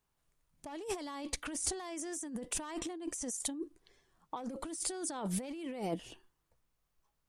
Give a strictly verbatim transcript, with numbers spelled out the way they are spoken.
Polyhalite crystallizes in the triclinic system, although crystals are very rare.